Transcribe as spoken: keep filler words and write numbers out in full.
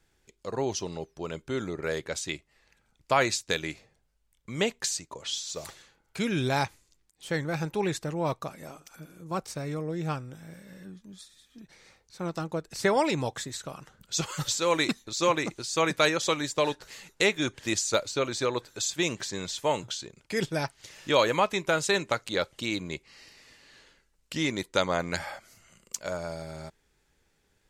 ruusunnuppuinen pyllyreikäsi taisteli Meksikossa. Kyllä. Söin vähän tulista ruokaa ja vatsa ei ollut ihan, sanotaanko, että se oli moksiskaan. Se, se, oli, se, oli, se oli, tai jos olisit ollut Egyptissä, se olisi ollut Sphinxin Sfonksin. Kyllä. Joo, ja mä otin tämän sen takia kiinni, kiinni tämän ää,